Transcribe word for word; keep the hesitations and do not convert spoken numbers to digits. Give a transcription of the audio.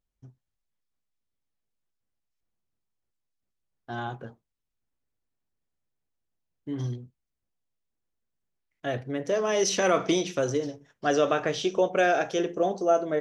Ah, tá. Uhum. É, pimentão é mais xaropinho de fazer, né? Mas o abacaxi compra aquele pronto lá do